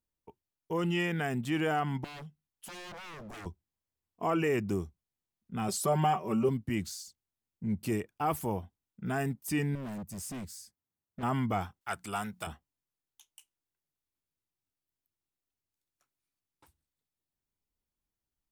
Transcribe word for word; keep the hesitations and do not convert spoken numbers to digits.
onye Naịjirịa mbụ tụrụ ugo ọlaedo na Summer Olympics nke afọ nineteen ninety-six na mba Atlanta.